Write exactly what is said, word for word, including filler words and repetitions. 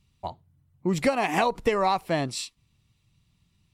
who's going to help their offense